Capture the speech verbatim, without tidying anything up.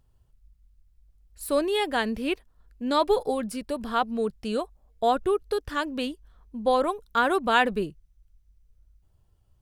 সনিয়া গাঁধীর নবঅর্জিত ভাবমূর্তিও অটুট তো থাকবেই, বরং আরও বাড়বে